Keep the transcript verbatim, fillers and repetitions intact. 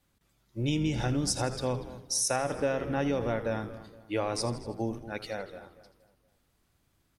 نیمی هنوز حتی سر در نیاوردند یا از آن عبور نکردند.